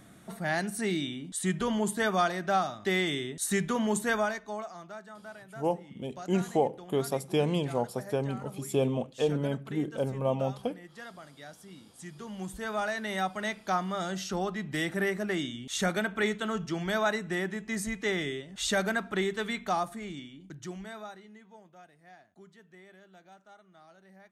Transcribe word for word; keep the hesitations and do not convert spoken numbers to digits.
Fan सी सिद्धू मूसेवाले दा ते सिद्धू मूसेवाले कोल आंदा जांदा रहंदा सी। Mais une fois que ça se termine, genre ça se termine officiellement, elle m'aime plus, elle me l'a montré. Sidhu मूसेवाले ने अपने काम शो दी देख रेख लई शगनप्रीत नूं जिम्मेवारी दे दित्ती सी ते शगनप्रीत भी काफी जिम्मेवारी निभाउंदा रहा। कुछ देर लगातार नाल रहा।